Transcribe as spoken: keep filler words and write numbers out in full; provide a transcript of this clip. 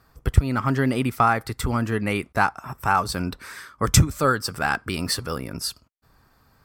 between one hundred eighty-five to two hundred eight thousand, or two-thirds of that being civilians.